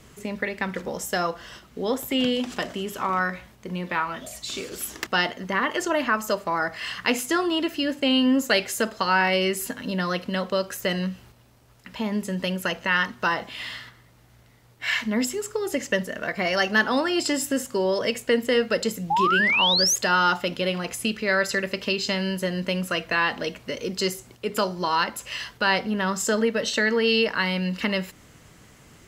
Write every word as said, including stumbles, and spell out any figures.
seem pretty comfortable. So we'll see, but these are the New Balance shoes. But that is what I have so far. I still need a few things like supplies, you know, like notebooks and pens and things like that, but nursing school is expensive, okay? Like, not only is just the school expensive, but just getting all the stuff and getting like C P R certifications and things like that, like it just, it's a lot. But, you know, slowly but surely I'm kind of